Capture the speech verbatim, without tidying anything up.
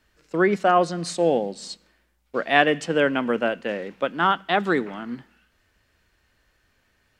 three thousand souls were added to their number that day, but not everyone